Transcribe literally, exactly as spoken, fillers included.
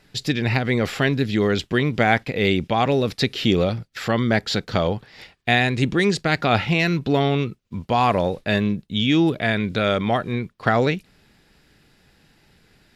interested in having a friend of yours bring back a bottle of tequila from Mexico, and he brings back a hand-blown bottle, and you and uh, Martin Crowley?